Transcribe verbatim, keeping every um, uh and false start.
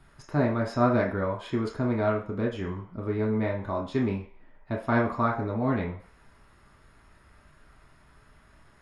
This time I saw that girl. She was coming out of the bedroom of a young man called Jimmy at five o'clock in the morning.